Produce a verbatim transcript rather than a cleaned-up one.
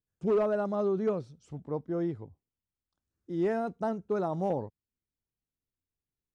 pudo haber amado Dios, su propio Hijo. Y era tanto el amor